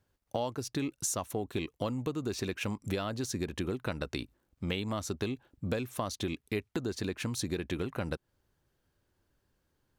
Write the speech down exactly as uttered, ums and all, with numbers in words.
ഓഗസ്റ്റിൽ സഫോക്കിൽ ഒമ്പത് ദശലക്ഷം വ്യാജ സിഗരറ്റുകൾ കണ്ടെത്തി. മെയ് മാസത്തിൽ ബെൽഫാസ്റ്റിൽ എട്ട് ദശലക്ഷം സിഗരറ്റുകൾ കണ്ടെത്തി.